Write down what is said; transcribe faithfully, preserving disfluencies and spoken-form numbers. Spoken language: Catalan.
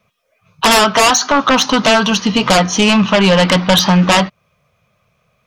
En el cas que el cost total justificat sigui inferior a aquest percentatge,